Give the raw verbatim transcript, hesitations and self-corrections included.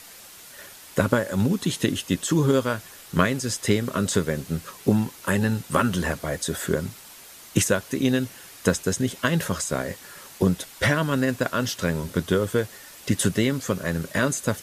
Dabei ermutigte ich die Zuhörer, mein System anzuwenden, um einen Wandel herbeizuführen. Ich sagte ihnen, dass das nicht einfach sei und permanenter Anstrengung bedürfe, die zudem von einem ernsthaft